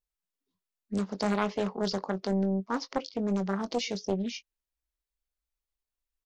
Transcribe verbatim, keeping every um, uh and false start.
На фотографіях у закордонному паспорті ми набагато щасливіші.